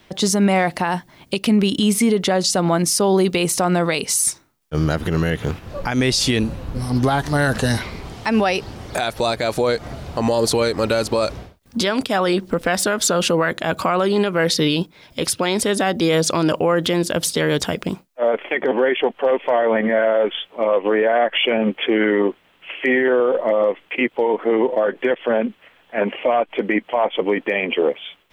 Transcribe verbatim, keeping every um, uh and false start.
such as America, it can be easy to judge someone solely based on their race. I'm African American. I'm Asian. I'm Black American. I'm white. Half black, half white. My mom's white, my dad's black. Jim Kelly, professor of social work at Carlow University, explains his ideas on the origins of stereotyping. I think of racial profiling as a reaction to fear of people who are different and thought to be possibly dangerous.